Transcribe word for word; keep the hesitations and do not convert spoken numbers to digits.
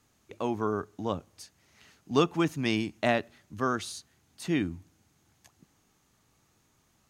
overlooked. Look with me at verse two.